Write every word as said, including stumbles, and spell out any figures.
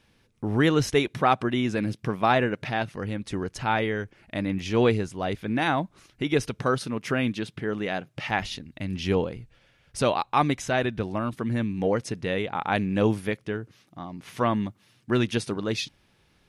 real estate properties and has provided a path for him to retire and enjoy his life. And now he gets to personal train just purely out of passion and joy. So I'm excited to learn from him more today. I know Victor um, from really just the relationship